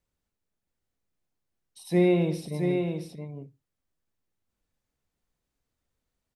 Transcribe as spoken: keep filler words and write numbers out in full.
Sim, sim. Sim, sim.